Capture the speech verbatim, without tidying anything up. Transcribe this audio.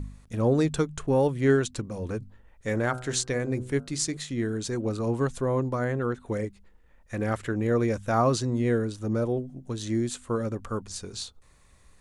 It only took twelve years to build it, and after standing fifty-six years, it was overthrown by an earthquake, and after nearly a thousand years, the metal was used for other purposes.